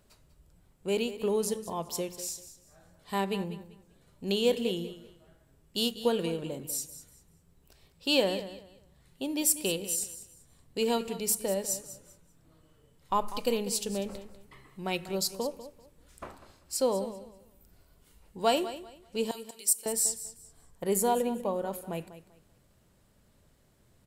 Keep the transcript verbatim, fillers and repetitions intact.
very close objects having nearly equal wavelengths. Here, in this case, we have to discuss optical instrument microscope. So, why we have to discuss resolving power of microscope?